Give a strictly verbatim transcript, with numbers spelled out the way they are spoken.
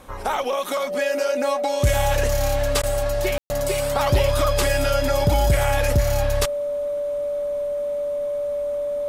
I woke up in a new Bugatti. I woke up in a new Bugatti.